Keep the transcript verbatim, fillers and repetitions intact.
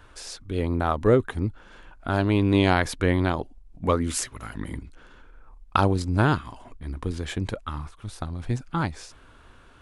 being now broken, I mean the ice being now, well, you see what I mean. I was now in a position to ask for some of his ice.